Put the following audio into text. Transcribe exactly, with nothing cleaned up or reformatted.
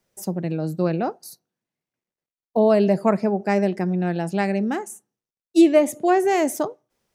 sobre los duelos, o el de Jorge Bucay del Camino de las Lágrimas. Y después de eso,